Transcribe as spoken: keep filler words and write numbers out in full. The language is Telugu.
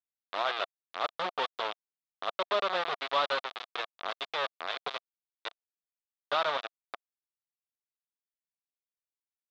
వాళ్ళ స్వార్థం కోసం మతపరమైన వివాదాలు చేసే రాజకీయ నాయకులకు ఉదాహరణ